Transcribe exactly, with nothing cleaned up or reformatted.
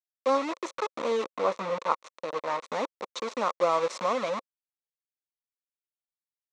Well, Missus Putney wasn't intoxicated last night, but she's not well this morning.